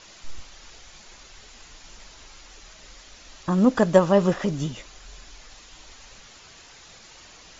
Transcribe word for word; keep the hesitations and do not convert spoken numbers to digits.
А ну-ка давай выходи.